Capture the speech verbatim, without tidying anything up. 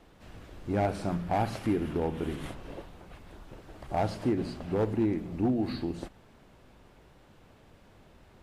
Ja sam pastir dobri. Pastir dobri dušu